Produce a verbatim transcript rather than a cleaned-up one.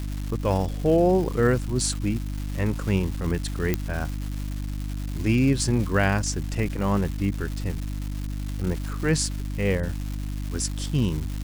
but the whole earth was sweet and clean from its great bath. Leaves and grass had taken on a deeper tint, and the crisp air was keen